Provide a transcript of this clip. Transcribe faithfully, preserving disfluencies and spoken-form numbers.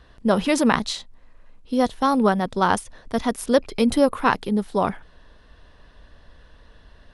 No, here's a match. He had found one at last that had slipped into a crack in the floor.